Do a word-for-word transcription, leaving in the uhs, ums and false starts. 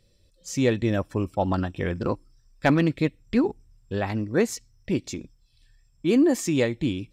C L ಟಿನ full ಫಾರ್ಮನ್ನು ಕೇಳಿದರು, communicative language teaching. ಇನ್ C L T